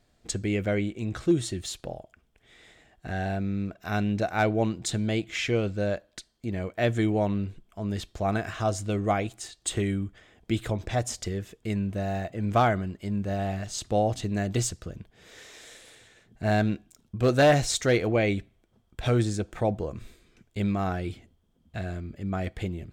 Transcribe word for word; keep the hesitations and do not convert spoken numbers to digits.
to be a very inclusive sport. Um, and I want to make sure that, you know, everyone on this planet has the right to be competitive in their environment, in their sport, in their discipline. Um, but there straight away poses a problem, in my um, in my opinion.